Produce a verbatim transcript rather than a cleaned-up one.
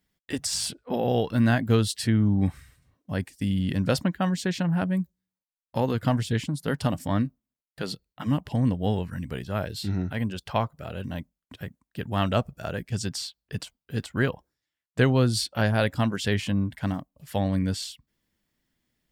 It's all, and that goes to like the investment conversation I'm having. All the conversations, they're a ton of fun because I'm not pulling the wool over anybody's eyes. Mm-hmm. I can just talk about it and I, I get wound up about it because it's, it's, it's real. There was, I had a conversation kind of following this